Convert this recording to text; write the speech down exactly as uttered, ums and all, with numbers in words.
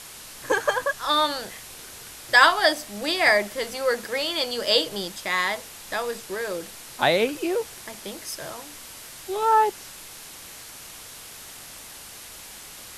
um, that was weird because you were green and you ate me, Chad. That was rude. I ate you? I think so. What?